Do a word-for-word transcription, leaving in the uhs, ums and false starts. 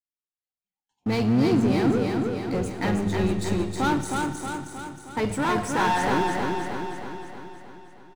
Magnesium is M G two plus. Hydroxide